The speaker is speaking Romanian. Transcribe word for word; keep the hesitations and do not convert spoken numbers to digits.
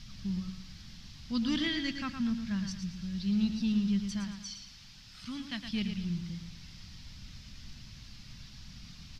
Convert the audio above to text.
O durere de cap năprastică, rinichii înghețați, fruntea fierbinte.